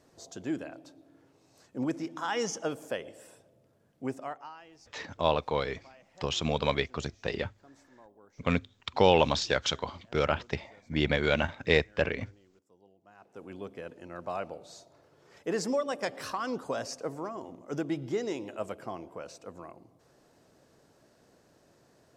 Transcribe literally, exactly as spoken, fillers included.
to do that. And with the eyes of faith, with our eyes... Alkoi tuossa muutama viikko sitten ja onko nyt kolmas jakso, kun pyörähti viime yönä eetteriin. It is more like a conquest of Rome, or the beginning of a conquest of Rome.